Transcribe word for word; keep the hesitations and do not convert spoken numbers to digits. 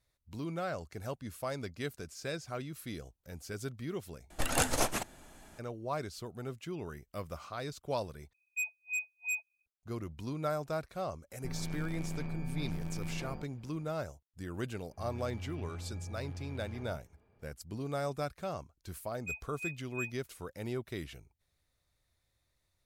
Blue Nile can help you find the gift that says how you feel and says it beautifully. And a wide assortment of jewelry of the highest quality. Go to Blue Nile dot com and experience the convenience of shopping Blue Nile, the original online jeweler since nineteen ninety-nine. That's Blue Nile dot com to find the perfect jewelry gift for any occasion.